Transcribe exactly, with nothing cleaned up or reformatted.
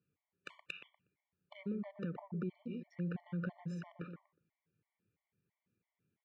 M W B senkana ssatu.